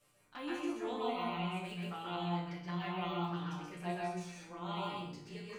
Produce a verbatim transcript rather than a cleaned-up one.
I used to roll my eyes, make fun, and deny reality because I was trying to be a